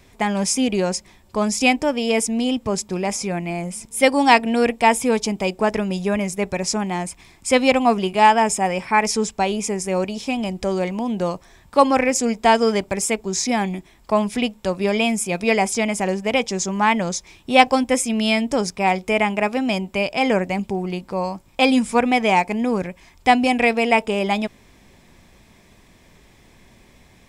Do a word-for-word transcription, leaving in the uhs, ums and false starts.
Están los sirios, con ciento diez mil postulaciones. Según ACNUR, casi ochenta y cuatro millones de personas se vieron obligadas a dejar sus países de origen en todo el mundo como resultado de persecución, conflicto, violencia, violaciones a los derechos humanos y acontecimientos que alteran gravemente el orden público. El informe de ACNUR también revela que el año